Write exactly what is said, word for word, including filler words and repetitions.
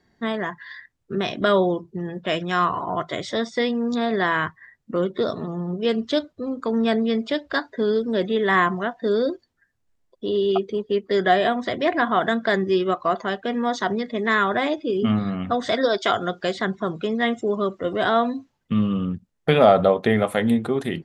hay là mẹ bầu, ừ, trẻ nhỏ, trẻ sơ sinh, hay là đối tượng viên chức, công nhân viên chức các thứ, người đi làm các thứ, thì thì thì từ đấy ông sẽ biết là họ đang cần gì và có thói quen mua sắm như thế nào đấy, thì Ừ. ông sẽ lựa chọn được cái sản phẩm kinh doanh phù hợp đối với ông. Ừ. Tức là đầu tiên là phải nghiên cứu thị